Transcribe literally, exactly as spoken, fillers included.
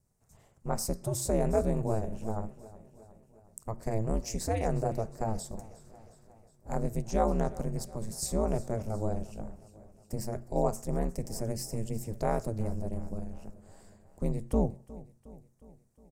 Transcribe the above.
Ma se tu sei andato in guerra, ok, non ci sei andato a caso, avevi già una predisposizione per la guerra, ti sa- o altrimenti ti saresti rifiutato di andare in guerra. Quindi tu